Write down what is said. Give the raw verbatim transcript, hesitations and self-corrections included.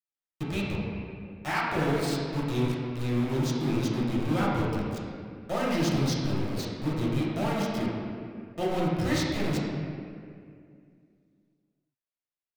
Apples will give you, and squeeze will give you apple juice. Oranges and squeeze will give you orange juice. But when Christians